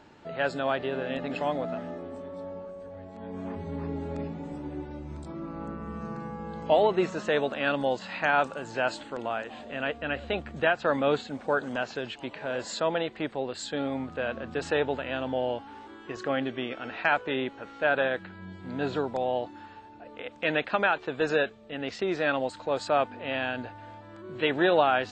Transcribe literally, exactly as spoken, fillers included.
He has no idea that anything's wrong with him. All of these disabled animals have a zest for life, and I, and I think that's our most important message, because so many people assume that a disabled animal is going to be unhappy, pathetic, miserable, and they come out to visit and they see these animals close up and they realize